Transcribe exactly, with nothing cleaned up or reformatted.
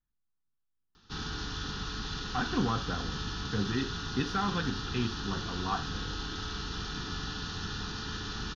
I should watch that one because it it sounds like it's paced like a lot better.